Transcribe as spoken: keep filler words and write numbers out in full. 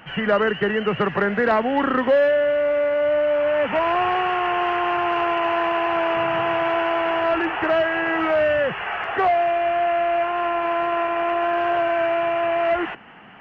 Chilaver queriendo sorprender a Burgos. ¡Gol! ¡Increíble! ¡Gol!